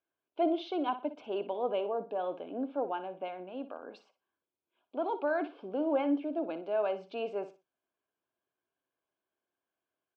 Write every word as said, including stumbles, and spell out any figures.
finishing up a table they were building for one of their neighbors. Little Bird flew in through the window as Jesus